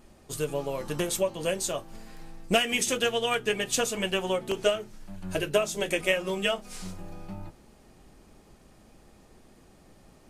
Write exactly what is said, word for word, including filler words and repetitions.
Devalor, det är svårt att rensa. Nej, mister Devalor, det med chassa med Devalor tutar. Hade das med kakälunja.